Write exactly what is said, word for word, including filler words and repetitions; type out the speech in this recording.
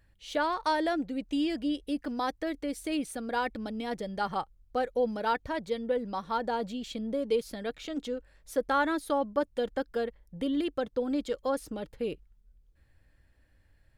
शाह आलम द्वितीय गी इकमात्तर ते स्हेई सम्राट मन्नेआ जंदा हा, पर ओह् मराठा जनरल महादाजी शिंदे दे संरक्षण च सतारां सौ बह्त्तर तक्कर दिल्ली परतोने च असमर्थ हे।